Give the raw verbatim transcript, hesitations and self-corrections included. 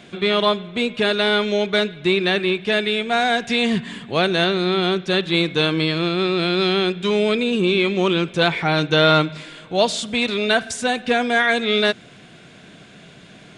بربك لا مبدل لكلماته ولن تجد من دونه ملتحدا واصبر نفسك مع الذين